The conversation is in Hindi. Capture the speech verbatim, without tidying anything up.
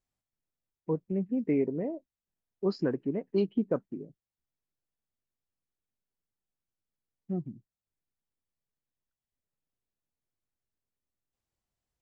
उतनी ही देर में उस लड़की ने एक ही कप पिया। हम्म हम्म।